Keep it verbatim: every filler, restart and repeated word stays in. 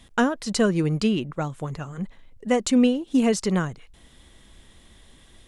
I ought to tell you indeed, Ralph went on, that to me he has denied it.